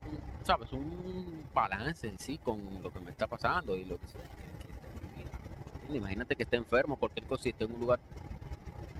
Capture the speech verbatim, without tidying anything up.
sabes, un balance en sí con lo que me está pasando y lo que se... Imagínate que esté enfermo, cualquier cosita en un lugar